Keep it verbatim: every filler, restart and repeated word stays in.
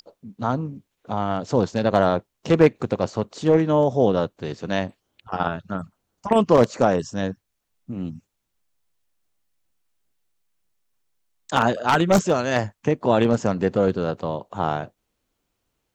なん、あー、そうですね。だから、ケベックとかそっち寄りの方だったですよね。はい。うんトロントは近いですね。うん。あ、ありますよね。結構ありますよね。デトロイトだと。はい。